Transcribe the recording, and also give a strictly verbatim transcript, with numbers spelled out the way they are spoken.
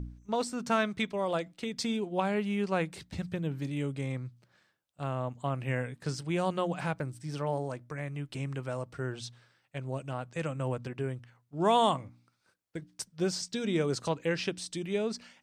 most of the time people are like, K T, why are you like pimping a video game um, on here? Because we all know what happens. These are all like brand new game developers and whatnot. They don't know what they're doing. Wrong. The, this studio is called Airship Studios,